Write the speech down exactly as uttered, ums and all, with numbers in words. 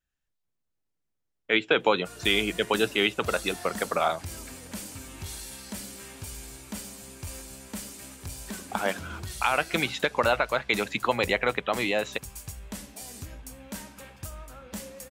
He visto de pollo, sí, de pollo sí he visto, pero así el peor que he probado. A ver, ahora que me hiciste acordar otra cosa que yo sí comería, creo que toda mi vida es